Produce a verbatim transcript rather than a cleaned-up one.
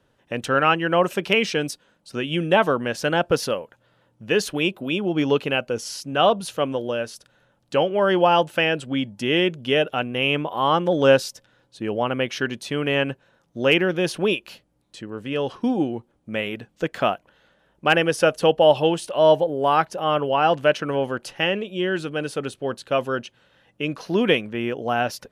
and turn on your notifications so that you never miss an episode. This week, we will be looking at the snubs from the list. Don't worry, Wild fans, we did get a name on the list, so you'll want to make sure to tune in later this week to reveal who made the cut. My name is Seth Topol, host of Locked On Wild, veteran of over ten years of Minnesota sports coverage, including the last